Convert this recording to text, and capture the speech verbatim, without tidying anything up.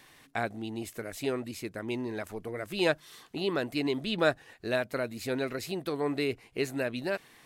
administración, dice también en la fotografía, y mantienen viva la tradición. El recinto donde es Navidad